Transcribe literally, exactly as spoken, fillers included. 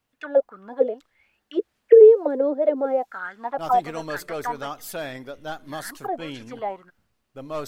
ുള്ള കുന്നുകളിൽ ഇത്രയും മനോഹരമായ കാൽനട പാതകൾ കണ്ടെത്താൻ പറ്റും. ഞാൻ പ്രതീക്ഷിച്ചില്ലായിരുന്നു.